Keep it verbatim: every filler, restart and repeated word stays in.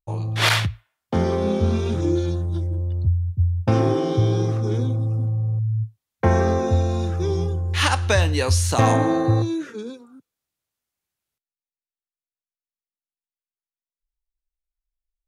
Happen your soul.